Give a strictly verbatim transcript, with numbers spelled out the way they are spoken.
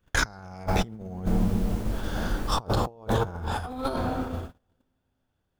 ค่ะพี่มูนขอโทษค่ะ